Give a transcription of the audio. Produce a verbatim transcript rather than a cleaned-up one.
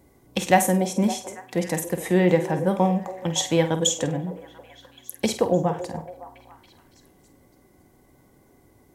Ich lasse mich nicht durch das Gefühl der Verwirrung und Schwere bestimmen. Ich beobachte.